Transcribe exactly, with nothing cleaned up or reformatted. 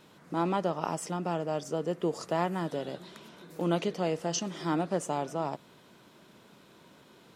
محمد آقا اصلا برادرزاده دختر نداره. اونا که طایفه‌شون همه پسرزا هست.